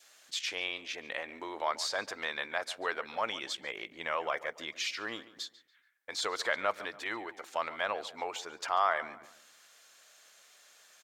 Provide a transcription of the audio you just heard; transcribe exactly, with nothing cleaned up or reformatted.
change and, and move on sentiment, and that's where the money is made, you know, like at the extremes. And so it's got nothing to do with the fundamentals most of the time.